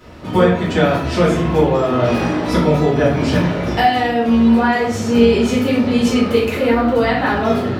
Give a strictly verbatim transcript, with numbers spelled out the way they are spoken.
Poème que tu as choisi pour euh, ce concours de la prochaine? euh, Moi, j'étais obligée d'écrire un poème avant